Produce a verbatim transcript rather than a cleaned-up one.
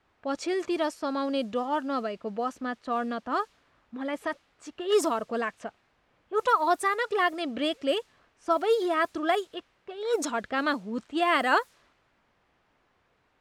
पछिल्तिर समाउने डर नभएको बसमा चढ्न त मलाई साँच्चिकै झर्को लाग्छ। एउटा अचानक लाग्ने ब्रेकले सबै यात्रुलाई एकै झट्कामा हुत्याएर